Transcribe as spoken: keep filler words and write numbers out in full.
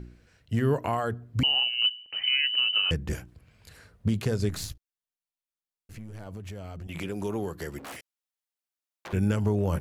You are dead because if you have a job and you get them go to work every day, the number one